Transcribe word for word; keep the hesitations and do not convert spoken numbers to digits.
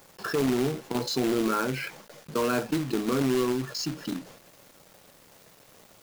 prénom en son hommage dans la ville de Monroe City.